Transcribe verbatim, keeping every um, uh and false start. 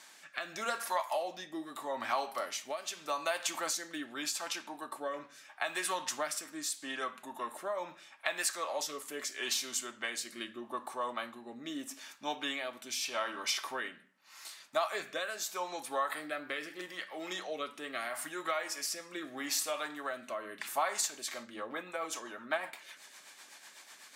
And do that for all the Google Chrome helpers. Once you've done that, you can simply restart your Google Chrome, and this will drastically speed up Google Chrome, and this could also fix issues with basically Google Chrome and Google Meet not being able to share your screen. Now, if that is still not working, then basically the only other thing I have for you guys is simply restarting your entire device. So this can be your Windows or your Mac.